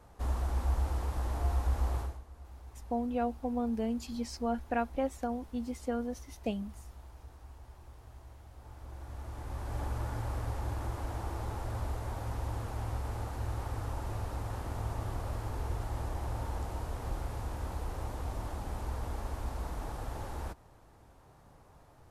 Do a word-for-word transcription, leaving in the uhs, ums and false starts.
Responde ao comandante de sua própria ação e de seus assistentes.